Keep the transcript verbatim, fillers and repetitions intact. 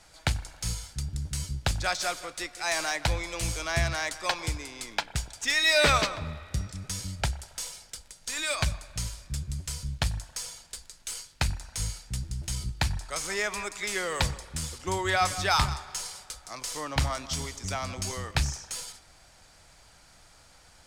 Jah shall protect I and I going out and I and I coming in. Till you. Till you. Cause the heaven is clear, the glory of Jah, and the firmament show it is on the works.